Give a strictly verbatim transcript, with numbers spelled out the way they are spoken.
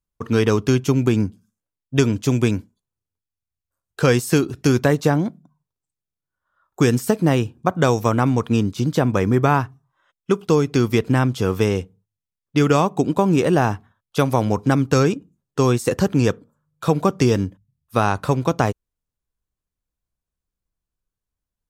một người đầu tư trung bình, đừng trung bình. Khởi sự từ tay trắng. Quyển sách này bắt đầu vào năm một nghìn chín trăm bảy mươi ba, lúc tôi từ Việt Nam trở về. Điều đó cũng có nghĩa là trong vòng một năm tới, tôi sẽ thất nghiệp, không có tiền và không có tài.